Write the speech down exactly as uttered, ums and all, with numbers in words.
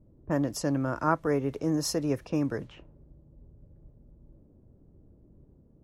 independent cinema operated in the city of Cambridge.